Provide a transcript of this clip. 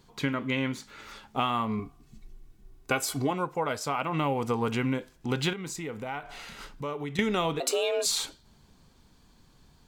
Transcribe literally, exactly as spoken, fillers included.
tune-up games. Um, that's one report I saw. I don't know the legitimate legitimacy of that, but we do know that teams